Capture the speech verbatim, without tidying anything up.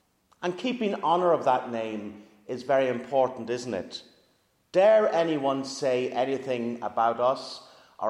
And keeping honour of that name is very important, isn't it? Dare anyone say anything about us or